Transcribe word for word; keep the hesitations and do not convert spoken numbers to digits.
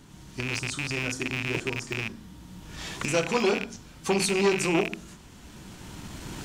Wir müssen zusehen, dass wir ihn wieder für uns gewinnen. Dieser Kunde funktioniert so,